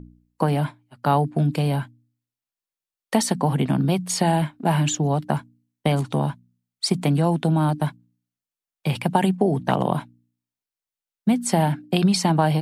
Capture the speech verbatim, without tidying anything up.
ja kaupunkeja. Tässä kohdin on metsää, vähän suota, peltoa, sitten joutomaata, ehkä pari puutaloa. Metsää ei missään vaiheessa